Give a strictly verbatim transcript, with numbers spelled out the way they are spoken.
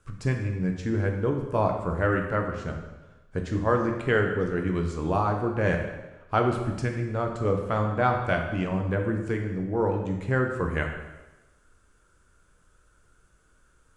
pretending that you had no thought for Harry Feversham, that you hardly cared whether he was alive or dead. I was pretending not to have found out that beyond everything in the world you cared for him.